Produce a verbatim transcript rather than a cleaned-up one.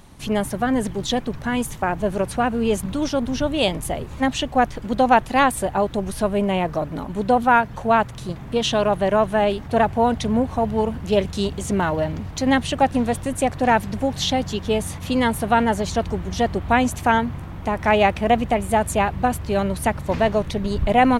Finansowane z budżetu państwa we Wrocławiu jest dużo, dużo więcej. Na przykład budowa trasy autobusowej na Jagodno, budowa kładki pieszo-rowerowej, która połączy Muchobór Wielki z Małym. Czy na przykład inwestycja, która w dwóch trzecich jest finansowana ze środków budżetu państwa, taka jak rewitalizacja bastionu sakwowego, czyli remont